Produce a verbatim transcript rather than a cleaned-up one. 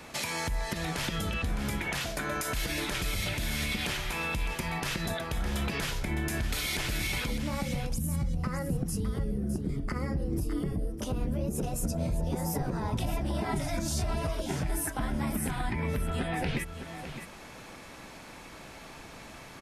I'm into you, I'm into you, can't resist, you're so hot, get me under the shade, the spotlight's on, you